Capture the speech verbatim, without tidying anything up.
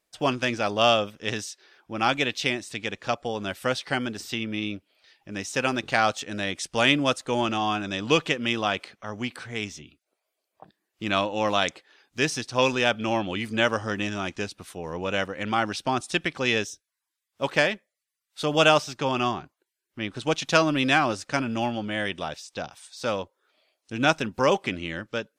one of the things I love is when I get a chance to get a couple and they're first coming to see me and they sit on the couch and they explain what's going on and they look at me like, are we crazy? You know, or like, this is totally abnormal. You've never heard anything like this before or whatever. And my response typically is, okay, so what else is going on? I mean, because what you're telling me now is kind of normal married life stuff. So there's nothing broken here, but